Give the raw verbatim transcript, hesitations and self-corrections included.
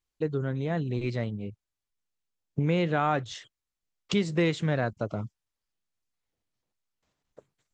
दुल्हनिया ले जाएंगे। में राज किस देश में रहता था?